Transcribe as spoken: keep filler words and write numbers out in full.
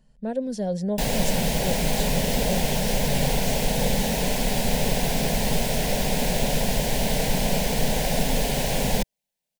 Mademoiselle is not as important.